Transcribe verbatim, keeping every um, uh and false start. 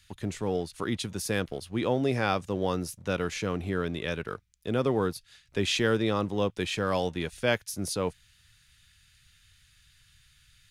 controls for each of the samples. We only have the ones that are shown here in the editor. In other words, they share the envelope, they share all of the effects, and so